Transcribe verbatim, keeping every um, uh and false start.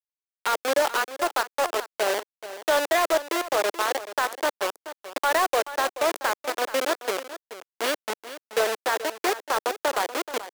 ଆମର ଆଖପାଖ ଅଞ୍ଚଳ ଚନ୍ଦ୍ରାବତୀ ପରମାର ଶାସକ ଖରା ବର୍ଷାଙ୍କ ଶାସନାଧୀନ ଥିଲେ। ଜଣେ ଚାଲୁକ୍ୟ ସାମନ୍ତବାଦୀ ଥିଲେ।